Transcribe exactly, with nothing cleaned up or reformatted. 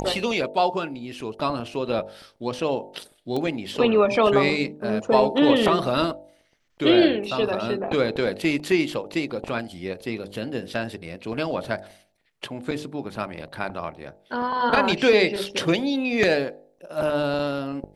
其中也包括你所刚才说的我受我为你受吹，呃，包括伤痕。嗯对，嗯、是的，是的，对对，这这一首这个专辑，这个整整三十年，昨天我才从 Facebook 上面也看到的。啊，那你对纯音乐，呃，